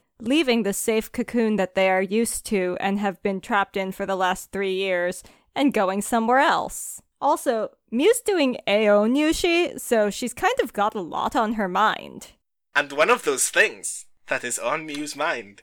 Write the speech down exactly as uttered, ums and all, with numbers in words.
leaving the safe cocoon that they are used to and have been trapped in for the last three years and going somewhere else. Also, Miu's doing Aonyushi, so she's kind of got a lot on her mind. And one of those things that is on Miu's mind